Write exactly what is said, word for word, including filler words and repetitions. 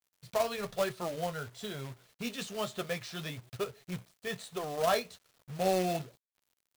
He's probably going to play for one or two. He just wants to make sure that he, put, he fits the right mold